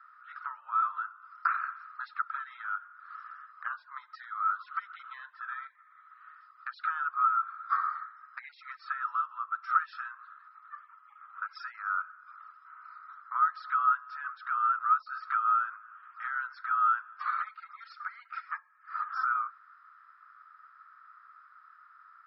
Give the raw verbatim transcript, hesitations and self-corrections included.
for a while, and Mister Petty uh, asked me to uh, speak again today. It's kind of a, I guess you could say, a level of attrition. Let's see, uh, Mark's gone, Tim's gone, Russ is gone, Aaron's gone. Hey, can you speak? So...